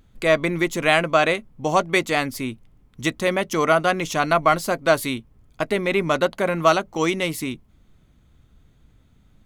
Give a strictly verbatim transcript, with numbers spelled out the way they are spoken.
Cabin ਵਿੱਚ ਰਹਿਣ ਬਾਰੇ ਬਹੁਤ ਬੇਚੈਨ ਸੀ ਜਿੱਥੇ ਮੈਂ ਚੋਰਾਂ ਦਾ ਨਿਸ਼ਾਨਾ ਬਣ ਸਕਦਾ ਸੀ ਅਤੇ ਮੇਰੀ ਮਦਦ ਕਰਨ ਵਾਲਾ ਕੋਈ ਨਹੀਂ ਸੀ।